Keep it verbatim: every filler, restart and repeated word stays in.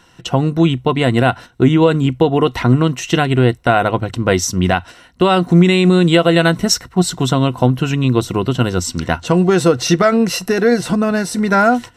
정부 입법이 아니라 의원 입법으로 당론 추진하기로 했다라고 밝힌 바 있습니다. 또한 국민의힘은 이와 관련한 태스크포스 구성을 검토 중인 것으로도 전해졌습니다. 정부에서 지방시대를 선언했습니다.